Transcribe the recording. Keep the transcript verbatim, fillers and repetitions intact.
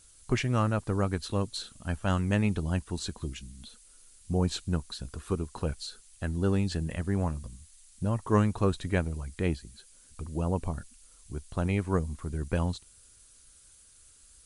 Pushing on up the rugged slopes, I found many delightful seclusions, moist nooks at the foot of cliffs, and lilies in every one of them, not growing close together like daisies, but well apart, with plenty of room for their bells